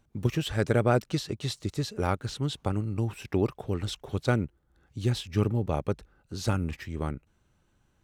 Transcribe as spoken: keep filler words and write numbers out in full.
بہٕ چھس حیدرآباد کس أکس تِتھس علاقس منٛز پنن نوٚو سٹور کھولنس کھوژان یس جرمو باپت زاننہٕ چھ یوان۔